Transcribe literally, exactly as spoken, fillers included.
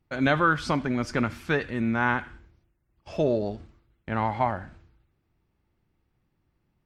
never something that's going to fit in that hole in our heart.